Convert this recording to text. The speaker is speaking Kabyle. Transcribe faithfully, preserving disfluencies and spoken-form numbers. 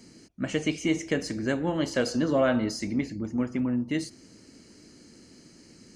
maca tikti tekka-d seg udabu, isers-n iẓuṛan-is segmi tewwi tmurt timulent-is.